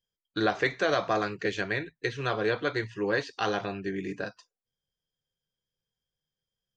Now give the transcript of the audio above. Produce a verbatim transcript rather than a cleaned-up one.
L'efecte de palanquejament és una variable que influeix a la rendibilitat.